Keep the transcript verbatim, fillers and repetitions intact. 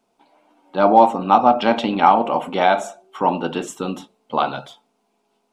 There was another jetting out of gas from the distant planet.